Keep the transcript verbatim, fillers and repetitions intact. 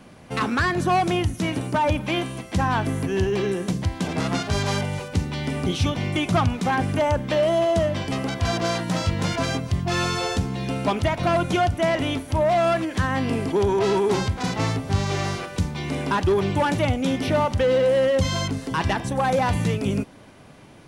A man's home is his private castle. He should be comfortable. Come take out your telephone and go. I don't want any trouble, and that's why I sing in